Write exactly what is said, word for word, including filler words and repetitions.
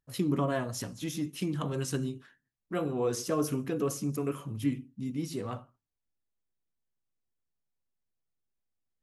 听不到那样，想继续听他们的声音，让我消除更多心中的恐惧，你理解吗？